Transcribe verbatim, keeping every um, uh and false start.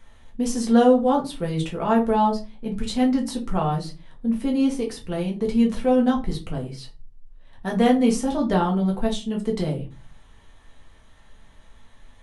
Missus Lowe once raised her eyebrows in pretended surprise when Phineas explained that he had thrown up his place, and then they settled down on the question of the day.